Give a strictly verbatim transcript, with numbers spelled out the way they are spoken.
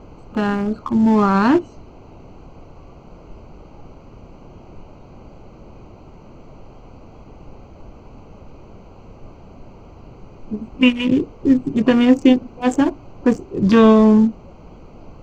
¿Estás cómo vas? Sí, yo también estoy en casa. Pues yo